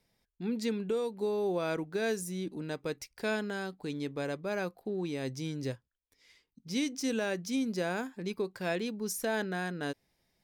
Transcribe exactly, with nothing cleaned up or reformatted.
Mji mdogo wa Rugazi unapatikana kwenye barabara kuu ya Jinja. Jiji la Jinja liko karibu sana na